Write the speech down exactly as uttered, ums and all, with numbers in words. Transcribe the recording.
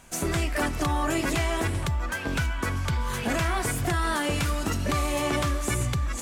Сны, которые